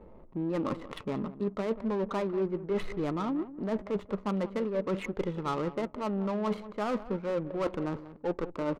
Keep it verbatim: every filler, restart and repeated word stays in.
не носят шлема. И поэтому Лука ездит без шлема. Надо сказать, что в самом начале я очень переживала из-за этого, но сейчас уже год у нас опыта